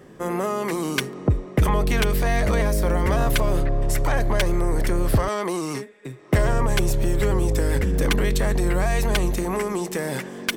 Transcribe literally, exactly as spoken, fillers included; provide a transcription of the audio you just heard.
Mommy, comment qu'il le fait, oh y'a sur ma foi. Spark my motor for me. Come on, speedometer. Temperature the rise, man, take meter.